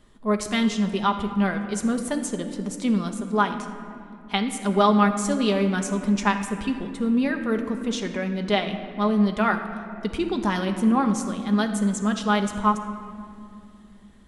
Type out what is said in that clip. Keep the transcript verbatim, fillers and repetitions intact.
or expansion of the optic nerve, is most sensitive to the stimulus of light. Hence, a well-marked ciliary muscle contracts the pupil to a mere vertical fissure during the day, while in the dark, the pupil dilates enormously and lets in as much light as possible.